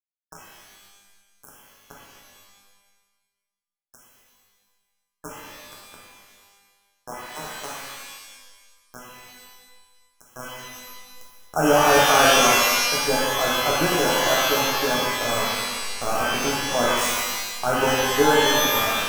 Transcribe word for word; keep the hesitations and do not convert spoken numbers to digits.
Ay, ay, ay, again, again, again, again, uh, uh, these parts, I will go into that.